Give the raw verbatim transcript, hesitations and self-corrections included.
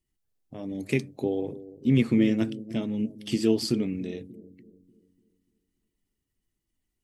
あの、結構意味不明な、あの、騎乗するんで、